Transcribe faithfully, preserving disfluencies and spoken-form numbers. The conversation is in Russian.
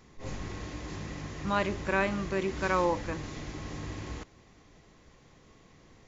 мари краймбрери караоке